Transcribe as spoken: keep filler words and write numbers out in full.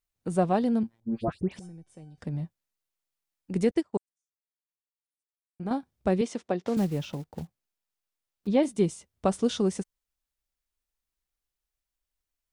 заваленном невыплаченными ценниками. Где ты ходишь? Она, повесив пальто на вешалку. Я здесь, послышалось из